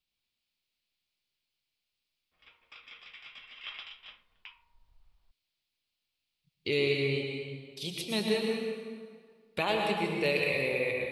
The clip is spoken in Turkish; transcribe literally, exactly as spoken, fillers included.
Ee, Gitmedim. Berlin'de